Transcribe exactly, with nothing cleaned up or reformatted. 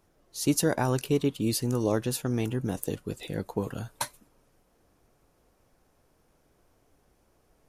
Seats are allocated using the largest remainder method with Hare quota.